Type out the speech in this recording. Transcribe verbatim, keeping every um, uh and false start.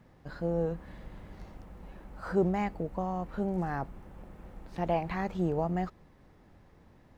คือคือแม่กูก็เพิ่งมาแสดงท่าทีว่าไม่